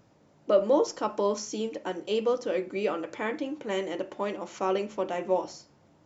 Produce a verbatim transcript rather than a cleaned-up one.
but most couples seemed unable to agree on a parenting plan at the point of filing for divorce